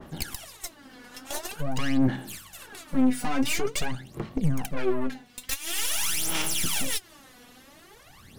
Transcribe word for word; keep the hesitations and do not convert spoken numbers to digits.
And then when you fire the shutter in that mode,